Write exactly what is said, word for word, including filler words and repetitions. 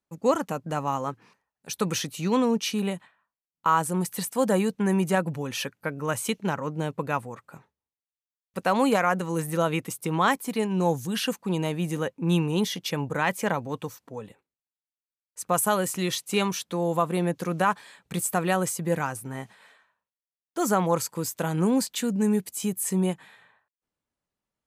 в город отдавала, чтобы шитью научили, а за мастерство дают на медяк больше, как гласит народная поговорка. Потому я радовалась деловитости матери, но вышивку ненавидела не меньше, чем братья работу в поле. Спасалась лишь тем, что во время труда представляла себе разное. То заморскую страну с чудными птицами,